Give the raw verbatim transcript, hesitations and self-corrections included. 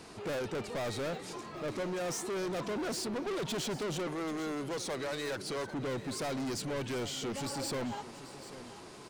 te, te twarze. Natomiast, natomiast w ogóle cieszy to, że wrocławianie jak co roku dopisali, jest młodzież, wszyscy są